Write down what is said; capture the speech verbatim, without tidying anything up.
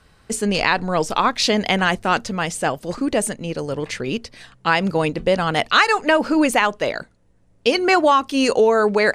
in the Admiral's auction, and I thought to myself, well, who doesn't need a little treat? I'm going to bid on it. I don't know who is out there in Milwaukee or where